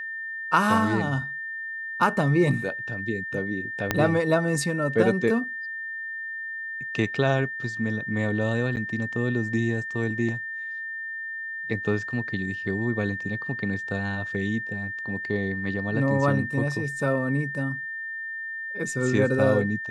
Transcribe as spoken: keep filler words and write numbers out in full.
También, Ah, ah, también. ta- también, también, La, también. me- la mencionó Pero te, tanto. que claro, pues me, la- me hablaba de Valentina todos los días, todo el día. Entonces como que yo dije, uy, Valentina como que no está feíta, como que me llama la No, atención un Valentina sí poco. está bonita. Eso es Sí está verdad. bonita.